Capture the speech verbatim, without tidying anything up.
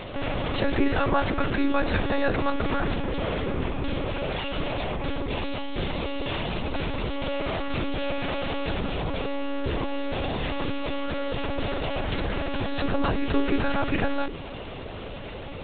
Jadi sama seperti wajahnya ya teman-teman. Setelah itu kita rapikan lagi.